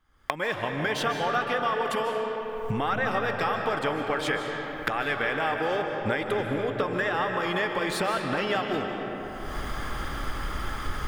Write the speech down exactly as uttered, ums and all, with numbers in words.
તમે હંમેશા મોડા કેમ આવો છો? મારે હવે કામ પર જવું પડશે. કાલે વહેલા આવો, નહીં તો હું તમને આ મહિને પૈસા નહીં આપું.